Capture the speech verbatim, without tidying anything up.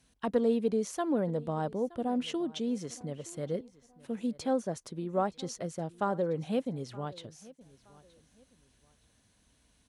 I believe it is somewhere in the Bible, but I'm sure Jesus never said it, for he tells us to be righteous as our Father in heaven is righteous.